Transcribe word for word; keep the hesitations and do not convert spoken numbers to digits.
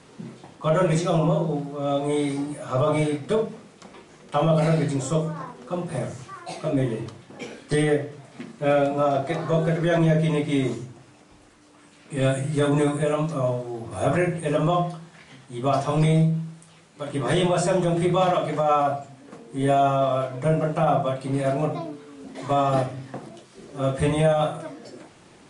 Kadang ni cakap mah ni habagi dok tama kadang ni jing sok compare kamele. Jadi nga ket bok ket biang ya kini ki ya ya uni elam hybrid elambak iba thong ni bat ki bhai masam jong phi bar ki ba ya dan bata bat kini arngot ba phenia